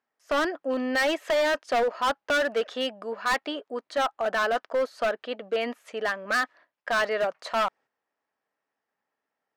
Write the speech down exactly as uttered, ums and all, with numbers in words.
सन् उन्नाइस सय चौहत्तर देखि गुवाहाटी उच्च अदालतको सर्किट बेन्च शिलाङमा कार्यरत छ।